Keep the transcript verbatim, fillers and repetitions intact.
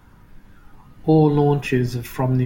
All launches from the